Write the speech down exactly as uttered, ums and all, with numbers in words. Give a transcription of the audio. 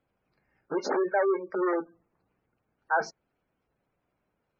which will now include as